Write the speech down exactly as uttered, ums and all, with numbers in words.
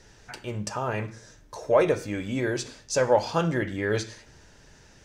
in time, quite a few years, several hundred years.